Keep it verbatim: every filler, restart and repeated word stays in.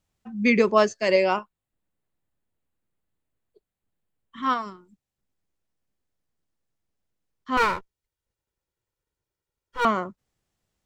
Video pause करेगा। हाँ। हाँ। हाँ।